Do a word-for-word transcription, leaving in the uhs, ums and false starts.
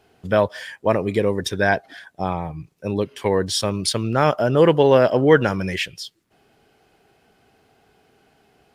Bell. Why don't we get over to that um, and look towards some some no- uh, notable uh, award nominations?